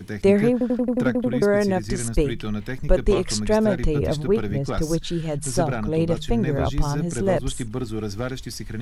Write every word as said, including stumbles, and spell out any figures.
There he were enough to speak, but the extremity of weakness to which he had sunk laid a finger upon his lips.